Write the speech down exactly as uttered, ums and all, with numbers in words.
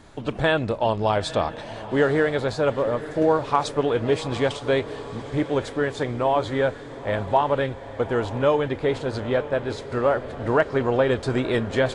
Will depend on livestock. We are hearing, as I said, about four hospital admissions yesterday, people experiencing nausea and vomiting, but there is no indication as of yet that is direct, directly related to the ingestion.